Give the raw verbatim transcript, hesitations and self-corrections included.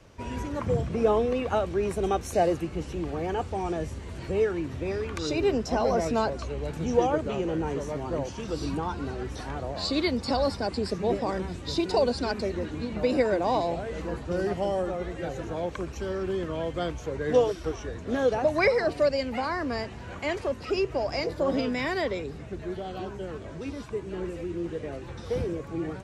Using the bull. The only uh, reason I'm upset is because she ran up on us very, very rude. She didn't tell us not to. You are being a nice one, and she was not nice at all. She didn't tell us not to use a bullhorn. She told us not to be here at all. It was very hard. This is all for charity and all events, so they well, appreciate it. No, that's but we're here for the environment and for people and for humanity. You could do that out there. We just didn't know that we needed a thing if we weren't.